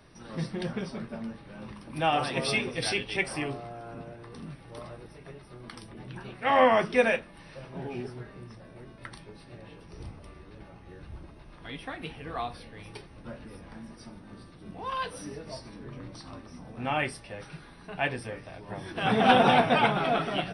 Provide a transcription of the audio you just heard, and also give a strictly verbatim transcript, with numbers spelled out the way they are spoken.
No, if she if she kicks you. Oh, get it! Are you trying to hit her off screen? What? Nice kick. I deserve that, probably.